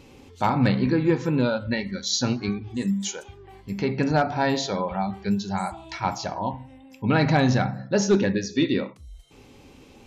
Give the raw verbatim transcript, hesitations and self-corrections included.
把每一个月份的那个声音念准。你可以跟着他拍手，然后跟着他踏脚哦。我们来看一下 ，Let's look at this video.